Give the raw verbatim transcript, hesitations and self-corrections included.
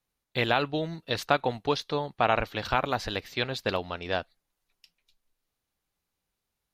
El álbum está compuesto para reflejar las elecciones de la humanidad.